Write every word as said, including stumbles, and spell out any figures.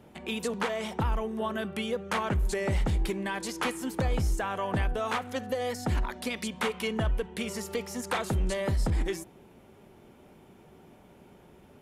Either way, I don't wanna be a part of it. Can I just get some space? I don't have the heart for this. I can't be picking up the pieces, fixing scars from this. Is